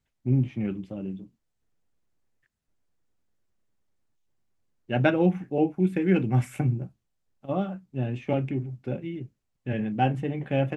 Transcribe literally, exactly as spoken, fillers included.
Bunu düşünüyordum sadece. Ya ben o, o ufuğu seviyordum aslında. Ama yani şu anki ufuk da iyi. Yani ben senin kıyafet